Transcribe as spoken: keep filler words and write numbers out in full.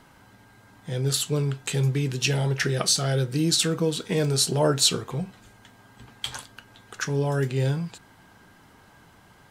And this one can be the geometry outside of these circles and this large circle. Control R again.